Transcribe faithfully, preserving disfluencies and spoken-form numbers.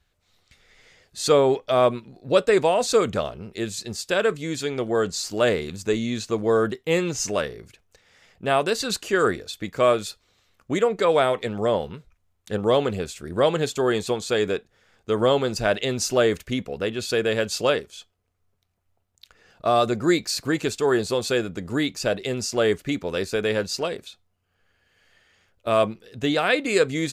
So um, what they've also done is instead of using the word slaves, they use the word enslaved. Now, this is curious because we don't go out in Rome, in Roman history. Roman historians don't say that the Romans had enslaved people. They just say they had slaves. Uh, the Greeks, Greek historians don't say that the Greeks had enslaved people. They say they had slaves. Um, the idea of using